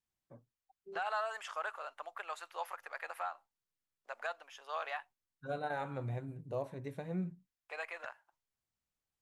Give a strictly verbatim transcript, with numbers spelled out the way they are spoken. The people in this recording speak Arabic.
لا لا لا، دي مش خارقة، ده انت ممكن لو سبت ضوافرك تبقى كده فعلا. ده بجد مش هزار يعني. لا لا يا عم، بحب الضوافر دي، فاهم. كده كده.